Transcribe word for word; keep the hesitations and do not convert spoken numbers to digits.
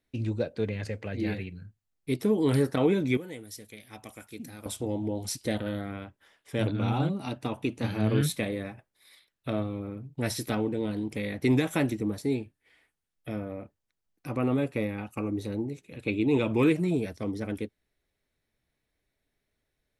juga tuh yang saya pelajarin. Iya. Itu ngasih tahu ya gimana ya Mas ya, kayak apakah kita harus ngomong secara verbal mm-hmm. atau kita mm-hmm. harus kayak uh, ngasih tahu dengan kayak tindakan gitu Mas nih. Uh, apa namanya kayak kalau misalnya kayak gini nggak boleh nih, atau misalkan kita